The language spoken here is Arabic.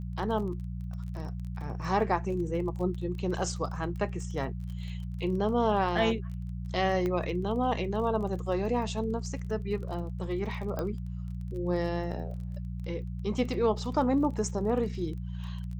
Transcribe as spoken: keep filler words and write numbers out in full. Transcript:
أنا م أ أ هارجع تاني زي ما كنت يمكن أسوأ، هانتكس يعني، إنما أيوه. أيوه، إنما إنما لمّا تتغيّري عشان نَفْسِك ده بيبقى تغيير حلو أوي، و آآ أنتِ بتبقي مبسوطة منّه وبتستمرّي فيه.